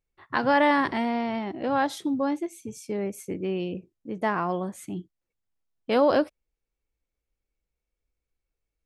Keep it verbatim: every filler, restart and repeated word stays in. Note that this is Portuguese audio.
Agora, é, eu acho um bom exercício esse de, de dar aula, assim. Eu, eu